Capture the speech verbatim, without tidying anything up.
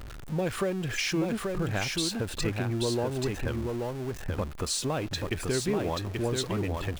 My friend should My friend perhaps should have taken perhaps you along with him, along with him. But the slight, but if the there slight, be one, was unintentional.